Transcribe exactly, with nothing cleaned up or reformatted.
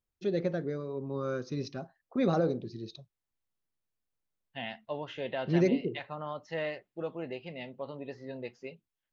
নিশ্চয়ই দেখে থাকবে সিরিজটা, খুবই ভালো কিন্তু সিরিজটা। হ্যাঁ অবশ্যই, এটা হচ্ছে তুমি আমি দেখেছো? এখনো হচ্ছে পুরোপুরি দেখিনি, আমি প্রথম দুইটা সিজন দেখছি।